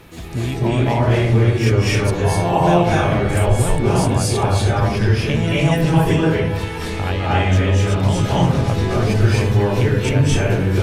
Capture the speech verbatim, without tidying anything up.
We are a radio show that's all about health, wellness, nutrition, and healthy living. I am Joe Jones, owner of the Nutrition World here in Chattanooga.